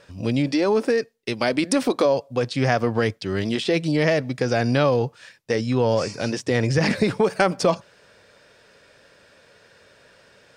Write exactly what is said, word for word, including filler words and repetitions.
When you deal with it, it might be difficult, but you have a breakthrough. And you're shaking your head because I know that you all understand exactly what I'm talking about.